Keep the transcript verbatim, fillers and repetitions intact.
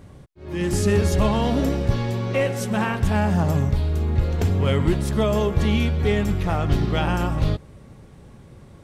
This is home, it's my town, where roots grow deep in common ground.